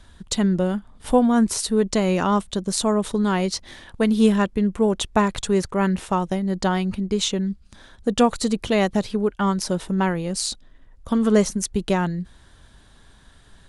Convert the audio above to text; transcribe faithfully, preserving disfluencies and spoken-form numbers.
September, four months to a day after the sorrowful night when he had been brought back to his grandfather in a dying condition, the doctor declared that he would answer for Marius. Convalescence began.